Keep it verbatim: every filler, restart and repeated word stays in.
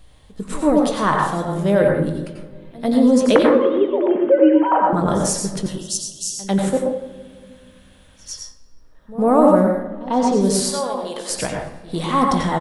The poor cat felt very weak, and he was able to mollusk with twists and four. Moreover, as he was so in need of strength, he had to have